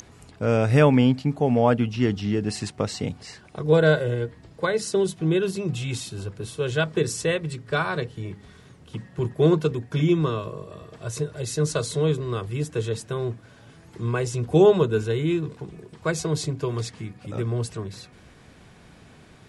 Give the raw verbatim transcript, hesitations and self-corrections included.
uh, realmente incomode o dia a dia desses pacientes. Agora, é, quais são os primeiros indícios? A pessoa já percebe de cara que, que por conta do clima, as, as sensações na vista já estão mais incômodas? Aí, quais são os sintomas que, que demonstram isso?